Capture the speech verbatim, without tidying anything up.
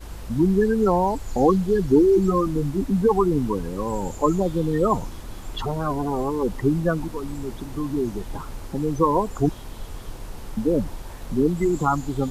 문제는요, 언제 뭘 넣었는지 잊어버리는 거예요. 얼마 전에요, 저 된장국 얼린 것 좀 녹여야겠다 하면서 봄인데 냄비에 담기 전